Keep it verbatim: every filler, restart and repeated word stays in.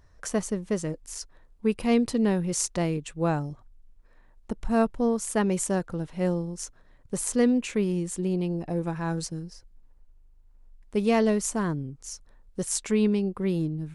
Successive visits, we came to know his stage well. The purple semicircle of hills, the slim trees leaning over houses, the yellow sands, the streaming green of